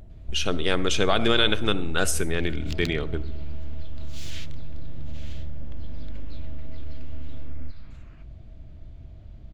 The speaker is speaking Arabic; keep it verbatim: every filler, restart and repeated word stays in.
مش هم... يعني مش هيبقى عندي مانع ان احنا نقسم يعني الدنيا وكده.